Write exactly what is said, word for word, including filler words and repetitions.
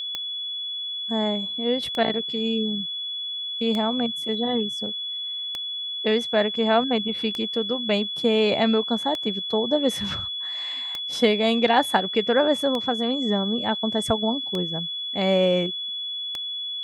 É, eu espero que, que realmente seja isso. Eu espero que realmente fique tudo bem, porque é meio cansativo. Toda vez que eu vou... Chega é engraçado, porque toda vez que eu vou fazer um exame, acontece alguma coisa. É,